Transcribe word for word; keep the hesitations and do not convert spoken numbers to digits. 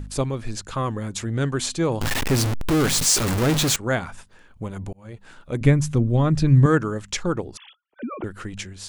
Some of his comrades remember still his bursts of righteous wrath when a boy against the wanton murder of turtles and other creatures.